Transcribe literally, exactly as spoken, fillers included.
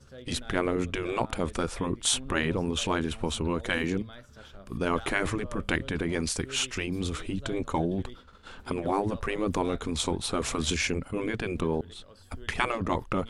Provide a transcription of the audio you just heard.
These pianos do not have their throats sprayed on the slightest possible occasion, but they are carefully protected against extremes of heat and cold, and while the prima donna consults her physician only at intervals, a piano doctor